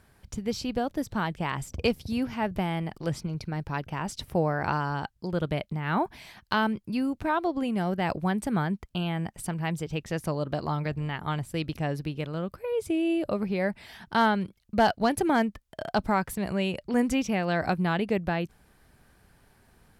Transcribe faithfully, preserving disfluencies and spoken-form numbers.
to the She Built This podcast. If you have been listening to my podcast for a little bit now, um, you probably know that once a month, and sometimes it takes us a little bit longer than that, honestly, because we get a little crazy over here. Um, but once a month, approximately, Lindsay Taylor of Naughty Good Bites